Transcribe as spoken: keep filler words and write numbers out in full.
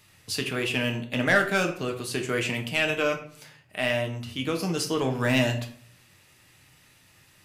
situation in, in America, the political situation in Canada, and he goes on this little rant